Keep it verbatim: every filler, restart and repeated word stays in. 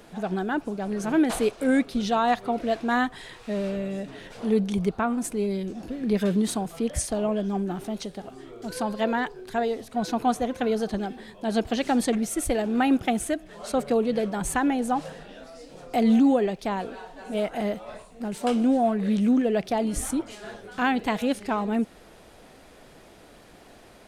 le gouvernement pour garder les enfants, mais c'est eux qui gèrent complètement euh, le, les dépenses, les, les revenus sont fixes selon le nombre d'enfants, et cetera. Donc, ils sont vraiment sont considérés travailleurs autonomes. Dans un projet comme celui-ci, c'est le même principe, sauf qu'au lieu d'être dans sa maison, elle loue au local. Mais euh, dans le fond, nous, on lui loue le local ici à un tarif quand même